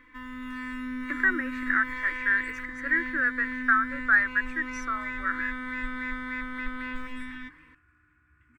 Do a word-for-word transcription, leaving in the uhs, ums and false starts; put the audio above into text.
Information architecture is considered to have been founded by Richard Saul Wurman.